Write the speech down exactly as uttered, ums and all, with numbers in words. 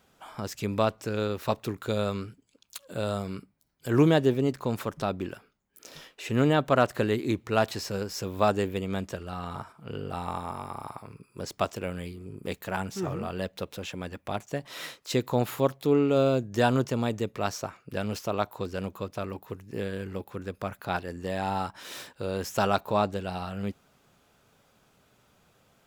A schimbat uh, faptul că uh, lumea a devenit confortabilă. Și nu neapărat că le, îi place să, să vadă evenimente la, la spatele unui ecran sau mm-hmm. la laptop sau așa mai departe, ci confortul de a nu te mai deplasa, de a nu sta la cozi, de a nu căuta locuri, locuri de parcare, de a sta la coadă la anumite